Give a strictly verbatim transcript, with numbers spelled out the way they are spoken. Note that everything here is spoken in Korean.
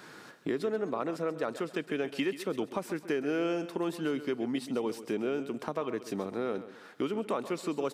예전에는 많은 사람들이 안철수 대표에 대한 기대치가 높았을 때는 토론 실력이 그게 못 미친다고 했을 때는 좀 타박을 했지만은 요즘은 또 안철수 후보가